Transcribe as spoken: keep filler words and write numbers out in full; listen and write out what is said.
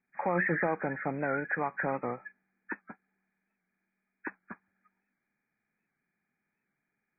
Course is open from May to October.